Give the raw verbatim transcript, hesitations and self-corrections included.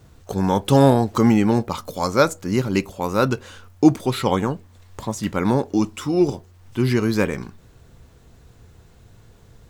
qu'on entend communément par croisade, c'est-à-dire les croisades au Proche-Orient, principalement autour de Jérusalem.